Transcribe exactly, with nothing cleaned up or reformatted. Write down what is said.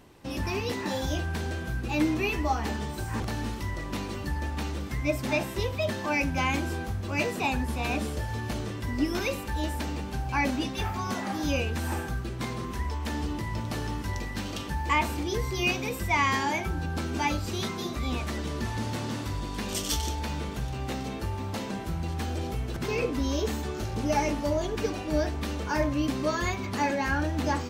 glittery tape, and ribbons. The specific organs or senses used is our beautiful ears. As we hear the sound by shaking it. After this, we are going to put our ribbon around the